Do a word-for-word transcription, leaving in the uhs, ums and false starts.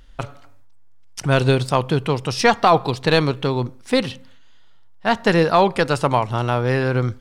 verður þá tuttugasta og sjötta ágúst, þremur dögum fyrr. Þetta er hið ágætasta mál, þannig að við erum